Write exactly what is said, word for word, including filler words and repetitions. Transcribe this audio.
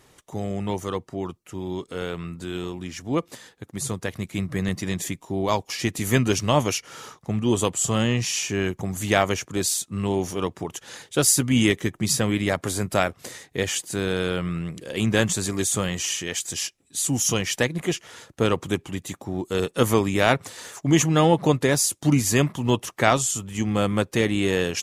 Com o novo aeroporto um, de Lisboa, a Comissão Técnica Independente identificou Alcochete e Vendas Novas como duas opções uh, como viáveis por esse novo aeroporto. Já se sabia que a Comissão iria apresentar, este, um, ainda antes das eleições, estas soluções técnicas para o poder político uh, avaliar. O mesmo não acontece, por exemplo, noutro caso de uma matéria